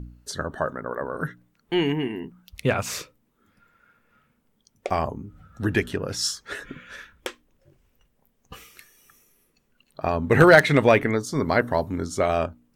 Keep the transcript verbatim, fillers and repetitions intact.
in her apartment or whatever. Mm-hmm. Yes. Um, ridiculous. um, but her reaction of like, and this isn't my problem, is uh,